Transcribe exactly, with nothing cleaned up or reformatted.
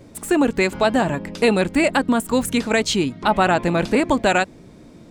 С эм эр тэ в подарок. эм эр тэ от московских врачей. Аппарат эм эр тэ полтора.